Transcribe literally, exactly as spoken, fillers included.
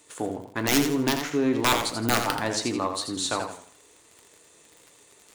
For an angel naturally loves another as he loves himself.